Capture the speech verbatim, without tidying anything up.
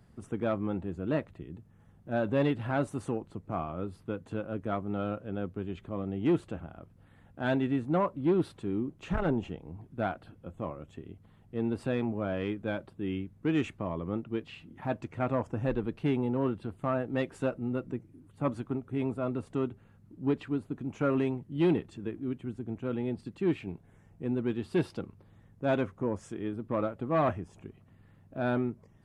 Once the government is elected, uh, then it has the sorts of powers that uh, a governor in a British colony used to have. And it is not used to challenging that authority in the same way that the British Parliament, which had to cut off the head of a king in order to fi make certain that the subsequent kings understood which was the controlling unit, the, which was the controlling institution in the British system. That, of course, is a product of our history. Um,